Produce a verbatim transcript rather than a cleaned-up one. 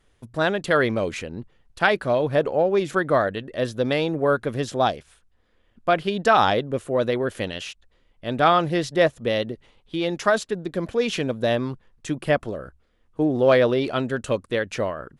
of planetary motion Tycho had always regarded as the main work of his life. But he died before they were finished, and on his deathbed he entrusted the completion of them to Kepler, who loyally undertook their charge.